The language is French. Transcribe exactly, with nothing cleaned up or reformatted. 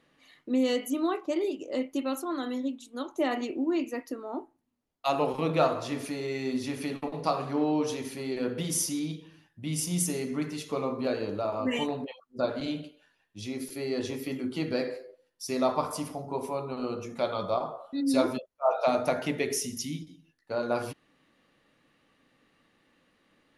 Mais euh, dis-moi, quel est... euh, t'es parti en Amérique du Nord, t'es allé où exactement? Alors regarde, j'ai fait, j'ai fait l'Ontario, j'ai fait euh, B C. B C, c'est British Columbia, euh, la Ouais. Colombie-Britannique. J'ai fait, j'ai fait le Québec, c'est la partie francophone euh, du Canada. C'est Mhm. avec ta, ta- ta Québec City, euh, la